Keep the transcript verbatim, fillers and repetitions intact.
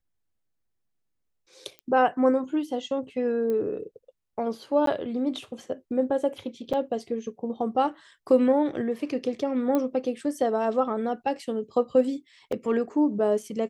Bah, moi non plus, sachant que en soi, limite, je trouve ça même pas ça critiquable parce que je comprends pas comment le fait que quelqu'un mange ou pas quelque chose, ça va avoir un impact sur notre propre vie et pour le coup, bah, c'est de la